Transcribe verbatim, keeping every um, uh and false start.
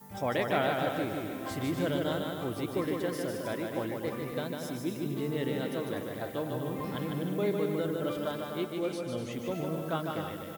थोड्या काळा खातीर श्रीधरनान कोझिकोडेच्या सरकारी पॉलिटेक्निकांत सिव्हिल इंजिनियरिंगाचो व्याख्यातो म्हणून आनी मुंबय बंदर ट्रस्टांत एक वर्स नवशिको म्हणून काम केलें.